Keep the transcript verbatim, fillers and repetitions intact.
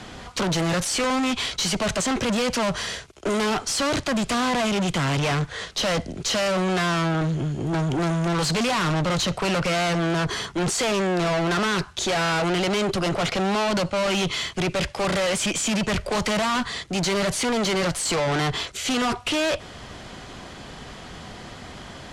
generazioni, ci si porta sempre dietro una sorta di tara ereditaria, cioè c'è una, non, non lo sveliamo, però c'è quello che è un, un segno, una macchia, un elemento che in qualche modo poi ripercorre, si, si ripercuoterà di generazione in generazione, fino a che